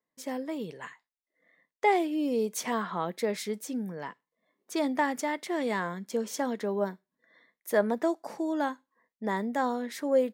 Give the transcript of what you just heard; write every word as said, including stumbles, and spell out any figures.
下泪来。黛玉恰好这时进来，见大家这样，就笑着问：怎么都哭了？难道是为